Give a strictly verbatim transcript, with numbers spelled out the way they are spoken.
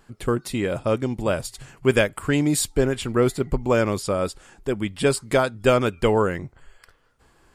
tortilla, hug and blessed, with that creamy spinach and roasted poblano sauce that we just got done adoring.